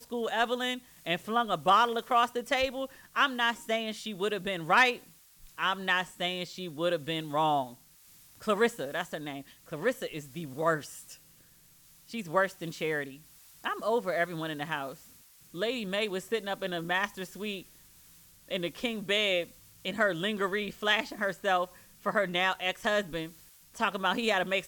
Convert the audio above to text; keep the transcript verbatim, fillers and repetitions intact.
school Evelyn and flung a bottle across the table, I'm not saying she would have been right. I'm not saying she would have been wrong. Clarissa, that's her name. Clarissa is the worst. She's worse than Charity. I'm over everyone in the house. Lady Mae was sitting up in a master suite in the king bed in her lingerie, flashing herself for her now ex-husband, talking about he had to make